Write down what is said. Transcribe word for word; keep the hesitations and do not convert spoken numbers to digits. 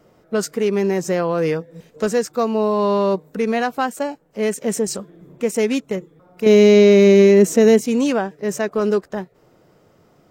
los crímenes de odio. Entonces, como primera fase es, es eso, que se evite, que se desinhiba esa conducta.